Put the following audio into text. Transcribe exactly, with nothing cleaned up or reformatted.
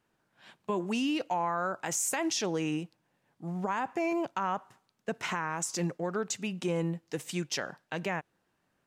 But we are essentially wrapping up the past in order to begin the future. Again,